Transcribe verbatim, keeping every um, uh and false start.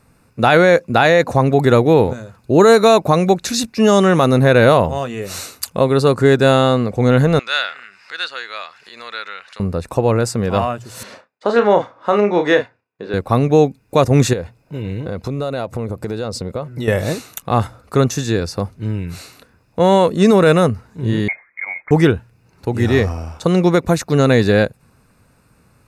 나의 나의 광복이라고 네. 올해가 광복 칠십 주년을 맞는 해래요. 어, 예. 어 그래서 그에 대한 공연을 했는데 그때 저희가 이 노래를 좀 다시 커버를 했습니다. 아, 좋습니다. 사실 뭐 한국이 이제 광복과 동시에 음. 예, 분단의 아픔을 겪게 되지 않습니까? 예. 아 그런 취지에서 음. 어 이 노래는 음. 이 독일 독일이 야. 천구백팔십구 년에 이제